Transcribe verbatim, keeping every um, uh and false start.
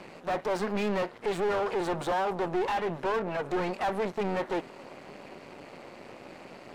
That doesn't mean that Israel is absolved of the added burden of doing everything that they